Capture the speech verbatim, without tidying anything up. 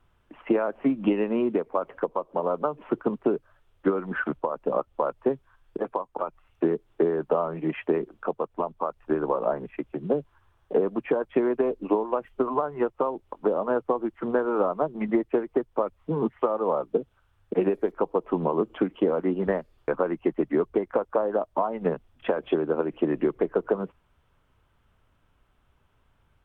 siyasi geleneğiyle parti kapatmalardan sıkıntı görmüş bir parti AK Parti. Refah Partisi e, daha önce işte kapatılan partileri var aynı şekilde. E, bu çerçevede zorlaştırılan yasal ve anayasal hükümlere rağmen Milliyetçi Hareket Partisi'nin ısrarı vardı. H D P kapatılmalı, Türkiye aleyhine hareket ediyor. P K K ile aynı çerçevede hareket ediyor. P K K'nın